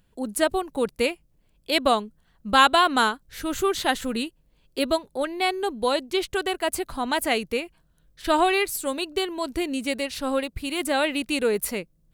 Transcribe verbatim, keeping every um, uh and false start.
উদযাপন করতে এবং বাবা মা, শ্বশুর শাশুড়ি এবং অন্যান্য বয়োজ্যেষ্ঠদের কাছে ক্ষমা চাইতে শহরের শ্রমিকদের মধ্যে নিজেদের শহরে ফিরে যাওয়ার রীতি রয়েছে।